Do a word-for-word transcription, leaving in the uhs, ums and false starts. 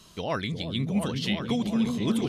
九二零影音工作室沟通合作